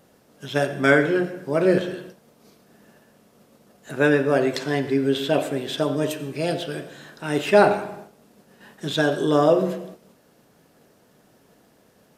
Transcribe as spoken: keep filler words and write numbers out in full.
Is that murder? What is it? If anybody claimed he was suffering so much from cancer, I shot him. Is that love?